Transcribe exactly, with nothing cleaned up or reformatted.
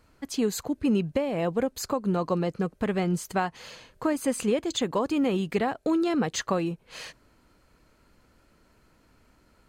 u skupini B Europskog nogometnog prvenstva, koje se sljedeće godine igra u Njemačkoj.